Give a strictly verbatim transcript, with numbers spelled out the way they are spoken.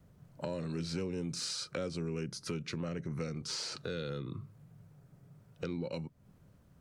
on resilience as it relates to traumatic events and and